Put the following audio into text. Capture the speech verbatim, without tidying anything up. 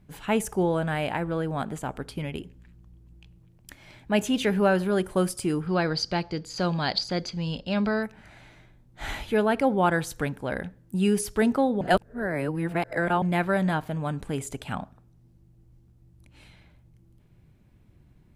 high school, and I, I really want this opportunity. My teacher, who I was really close to, who I respected so much, said to me, Amber, you're like a water sprinkler. You sprinkle water, we're never enough in one place to count.